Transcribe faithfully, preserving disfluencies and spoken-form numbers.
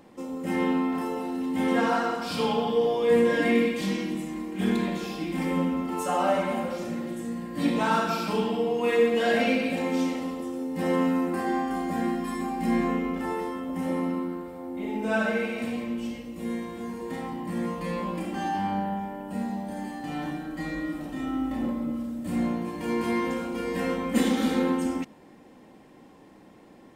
Ja, schon in der Schicht, glücklich steht, Zeit verspielt. Ja, schon in der Schicht. In der Schicht.